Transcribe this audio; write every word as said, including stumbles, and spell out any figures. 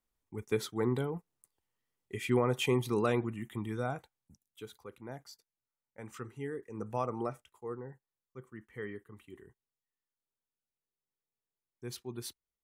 with this window. If you want to change the language, you can do that. Just click Next. And from here, in the bottom left corner, click Repair Your Computer. This will display